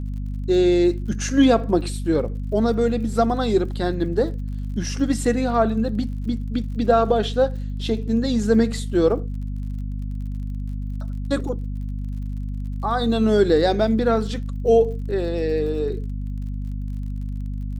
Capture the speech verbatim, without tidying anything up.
e, üçlü yapmak istiyorum. Ona böyle bir zaman ayırıp kendimde üçlü bir seri halinde bit bit bit bir daha başla şeklinde izlemek istiyorum. Tek o, aynen öyle. Yani ben birazcık o e,